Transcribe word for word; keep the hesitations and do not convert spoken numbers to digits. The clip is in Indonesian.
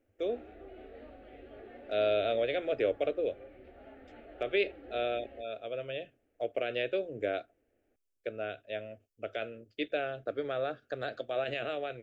tuh uh, anggapannya kan mau dioper tuh, tapi uh, uh, apa namanya operannya itu nggak kena yang rekan kita, tapi malah kena kepalanya lawan